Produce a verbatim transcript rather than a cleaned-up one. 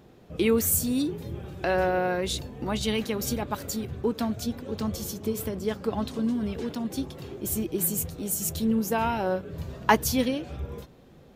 Et aussi, euh, je, moi je dirais qu'il y a aussi la partie authentique, authenticité, c'est-à-dire qu'entre nous on est authentique et c'est ce, ce qui nous a euh, attirés